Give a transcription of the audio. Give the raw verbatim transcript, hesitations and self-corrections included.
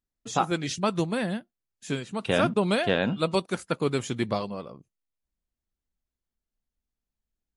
שזה נשמע דומה, שנשמע כן, קצת דומה כן. לפודקאסט הקודם שדיברנו עליו.